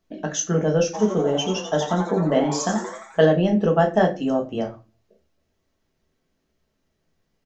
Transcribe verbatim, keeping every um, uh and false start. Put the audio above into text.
Exploradors portuguesos es van convèncer que l'havien trobat a Etiòpia.